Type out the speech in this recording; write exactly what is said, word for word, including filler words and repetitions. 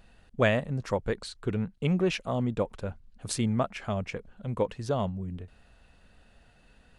Where, in the tropics, could an English army doctor have seen much hardship and got his arm wounded?